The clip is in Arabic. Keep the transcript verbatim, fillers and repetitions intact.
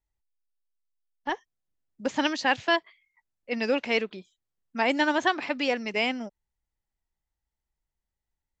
ها. بس انا مش عارفه ان دول كايروكي، مع ان انا مثلا بحب يا الميدان و...